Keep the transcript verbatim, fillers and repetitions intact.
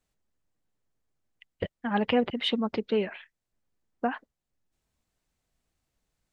على كده مبتحبش المالتي بلاير، صح؟